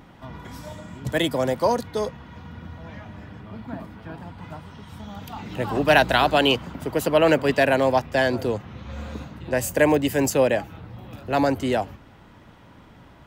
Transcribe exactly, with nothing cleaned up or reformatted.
Pericone corto. Recupera Trapani. Su questo pallone poi Terranova attento. Da estremo difensore. La Mantia.